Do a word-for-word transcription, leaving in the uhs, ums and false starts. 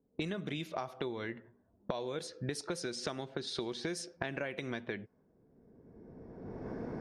In a brief afterword, Powers discusses some of his sources and writing method.